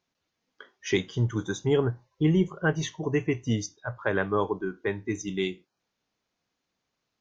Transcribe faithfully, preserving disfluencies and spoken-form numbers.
Chez Quintus de Smyrne, il livre un discours défaitiste après la mort de Penthésile.